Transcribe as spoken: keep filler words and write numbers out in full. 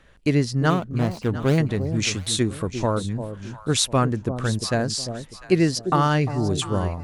"It is not Master Brandon who should sue for pardon," responded the princess. "It is I who is wrong.